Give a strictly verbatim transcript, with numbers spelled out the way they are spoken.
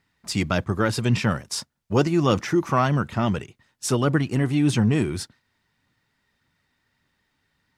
To you by Progressive Insurance. Whether you love true crime or comedy, celebrity interviews or news,